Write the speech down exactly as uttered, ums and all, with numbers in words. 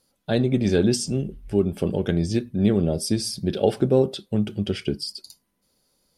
Einige dieser Listen wurden von organisierten Neonazis mit aufgebaut und unterstützt.